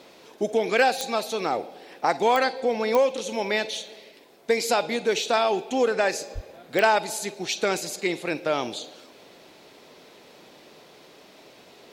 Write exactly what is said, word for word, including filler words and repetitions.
O Congresso Nacional, agora como em outros momentos, tem sabido estar à altura das graves circunstâncias que enfrentamos.